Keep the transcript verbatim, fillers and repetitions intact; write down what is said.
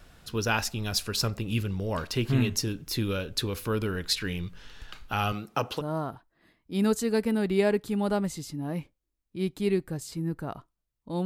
was asking us for something even more, taking hmm. it to to a to a further extreme. Um, a pl- さあ、命がけのリアル肝試ししない。生きるか死ぬか。